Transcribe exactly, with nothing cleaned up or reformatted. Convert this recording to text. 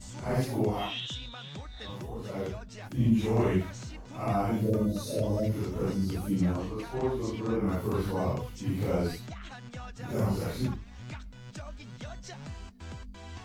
high school. I enjoyed. Uh, I don't so like the presence of females, but sports was really my first love because that was actually